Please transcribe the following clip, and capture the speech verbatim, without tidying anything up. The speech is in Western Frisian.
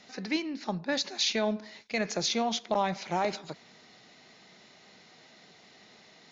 Ferdwinen fan it busstasjon kin it stasjonsplein frij fan ferkear.